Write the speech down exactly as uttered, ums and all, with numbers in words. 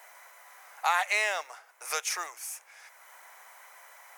I am the truth.